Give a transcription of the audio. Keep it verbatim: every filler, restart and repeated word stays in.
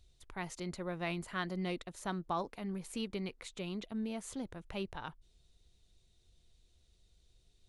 pressed into Ravone's hand a note of some bulk and received in exchange a mere slip of paper.